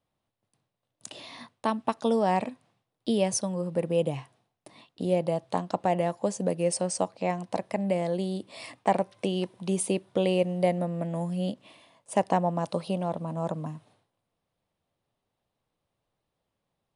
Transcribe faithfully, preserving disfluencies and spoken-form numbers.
Tampak luar, ia sungguh berbeda. Ia datang kepadaku sebagai sosok yang terkendali, tertib, disiplin, dan memenuhi serta mematuhi norma-norma.